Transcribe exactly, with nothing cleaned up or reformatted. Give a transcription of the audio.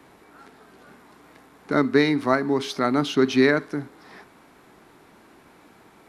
Também vai mostrar na sua dieta